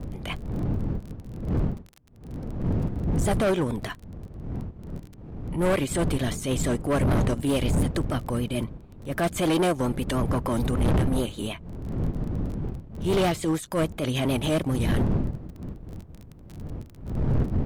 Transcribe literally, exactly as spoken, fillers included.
Satoi lunta. Nuori sotilas seisoi kuorma-auton vieressä tupakoiden ja katseli neuvonpitoon kokoontuneita miehiä. Hiljaisuus koetteli hänen hermojaan.